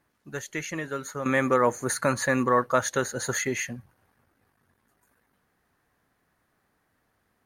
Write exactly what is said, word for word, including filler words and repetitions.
The station is also a member of Wisconsin Broadcasters Association.